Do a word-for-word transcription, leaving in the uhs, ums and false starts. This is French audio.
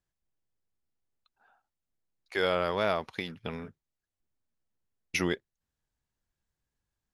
Que, euh, ouais, après, il vient jouer.